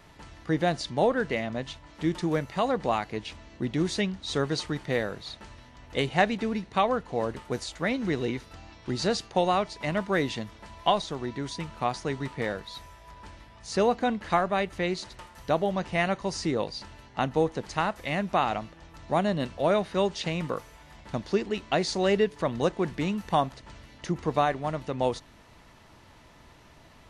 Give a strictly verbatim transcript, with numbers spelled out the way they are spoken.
Prevents motor damage due to impeller blockage, reducing service repairs. A heavy-duty power cord with strain relief resists pullouts and abrasion, also reducing costly repairs. Silicon carbide-faced double mechanical seals on both the top and bottom run in an oil-filled chamber, completely isolated from liquid being pumped to provide one of the most